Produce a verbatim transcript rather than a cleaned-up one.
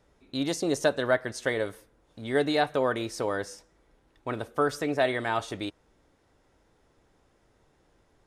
You just need to set the record straight of, you're the authority source. One of the first things out of your mouth should be,